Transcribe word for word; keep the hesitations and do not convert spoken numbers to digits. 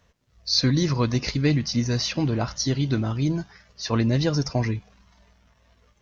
Ce livre décrivait l'utilisation de l'artillerie de marine sur les navires étrangers.